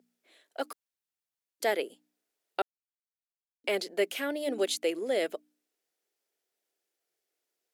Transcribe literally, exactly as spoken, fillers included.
A study and the county in which they live